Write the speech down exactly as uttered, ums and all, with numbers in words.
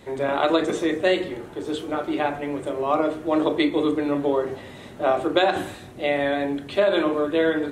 And uh, I'd like to say thank you, because this would not be happening with a lot of wonderful people who've been on board. Uh, for Beth and Kevin over there in the